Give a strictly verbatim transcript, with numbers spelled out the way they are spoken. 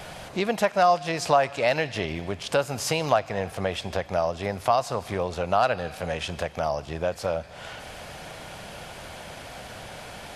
Even technologies like energy, which doesn't seem like an information technology, and fossil fuels are not an information technology. That's a